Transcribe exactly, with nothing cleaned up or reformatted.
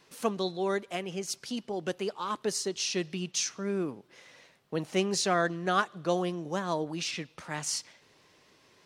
from the Lord and his people, but the opposite should be true. When things are not going well, we should press